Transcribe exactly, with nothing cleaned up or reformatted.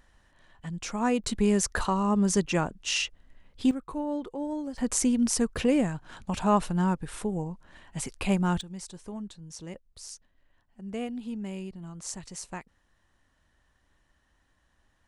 and tried to be as calm as a judge. He recalled all that had seemed so clear not half an hour before, as it came out of Mister Thornton's lips, and then he made an unsatisfactory